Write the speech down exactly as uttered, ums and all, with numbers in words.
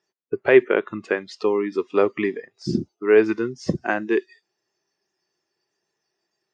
The paper contains stories of local events, residents, and